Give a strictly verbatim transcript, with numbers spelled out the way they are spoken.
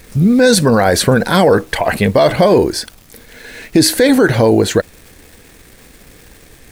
mesmerized for an hour talking about hoes. His favorite hoe was